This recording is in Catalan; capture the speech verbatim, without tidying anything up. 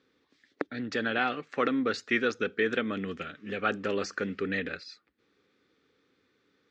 En general foren bastides de pedra menuda, llevat de les cantoneres.